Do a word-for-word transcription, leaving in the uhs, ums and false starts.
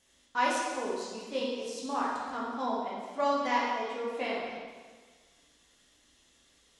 I suppose you think it's smart to come home and throw that at your family.